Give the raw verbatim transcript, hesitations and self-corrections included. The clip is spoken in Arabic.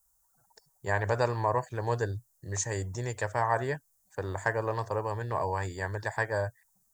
يعني بدل ما اروح لموديل مش هيديني كفاءة عالية في الحاجة اللي انا طالبها منه، او هيعمل لي حاجة